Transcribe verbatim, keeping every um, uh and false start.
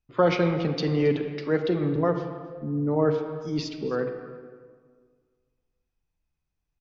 Depression continued drifting north northeastward.